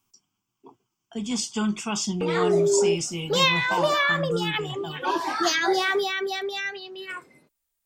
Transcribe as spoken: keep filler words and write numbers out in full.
I just don't trust anyone who says they never have and will get help.